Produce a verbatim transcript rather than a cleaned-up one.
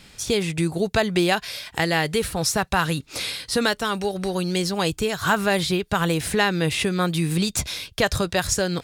siège du groupe Albéa à la Défense à Paris. Ce matin à Bourbourg, une maison a été ravagée par les flammes chemin du Vliet. Quatre personnes